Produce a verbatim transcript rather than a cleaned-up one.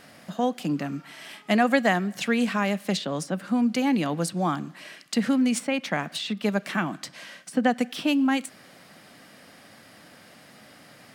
the whole kingdom, and over them three high officials, of whom Daniel was one, to whom these satraps should give account, so that the king might